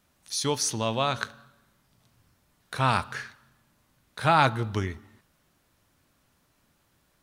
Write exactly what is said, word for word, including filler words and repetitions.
Все в словах «как», «как бы».